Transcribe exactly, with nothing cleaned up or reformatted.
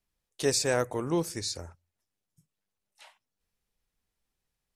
και σε ακολούθησα.